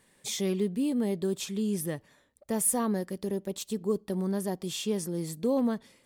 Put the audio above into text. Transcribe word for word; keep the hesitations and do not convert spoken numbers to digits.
Наша любимая дочь Лиза, та самая, которая почти год тому назад исчезла из дома,